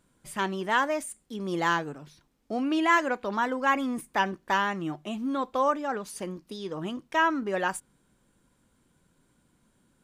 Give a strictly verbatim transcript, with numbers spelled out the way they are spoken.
Sanidades y milagros. Un milagro toma lugar instantáneo, es notorio a los sentidos. En cambio, las